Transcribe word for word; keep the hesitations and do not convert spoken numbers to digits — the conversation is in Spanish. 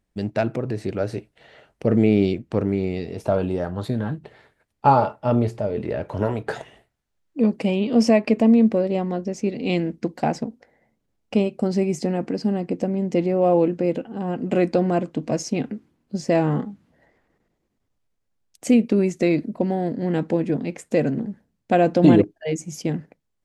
mental, por decirlo así, por mi, por mi estabilidad emocional, a, a mi estabilidad económica. Ok, o sea que también podríamos decir en tu caso que conseguiste una persona que también te llevó a volver a retomar tu pasión. O sea, sí, tuviste como un apoyo externo para Sí, tomar yo, esta decisión.